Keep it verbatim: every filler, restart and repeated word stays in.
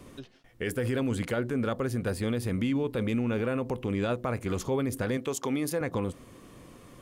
Esta gira musical tendrá presentaciones en vivo, también una gran oportunidad para que los jóvenes talentos comiencen a conocer